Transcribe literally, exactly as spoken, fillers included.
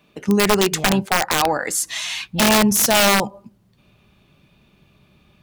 like literally twenty-four yeah. hours. And so